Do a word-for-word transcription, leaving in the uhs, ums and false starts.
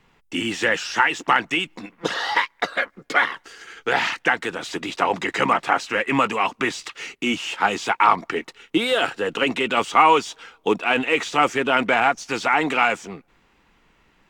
Diese scheiß Banditen. Danke, dass du dich darum gekümmert hast, wer immer du auch bist. Ich heiße Armpit. Hier, der Drink geht aufs Haus und ein Extra für dein beherztes Eingreifen.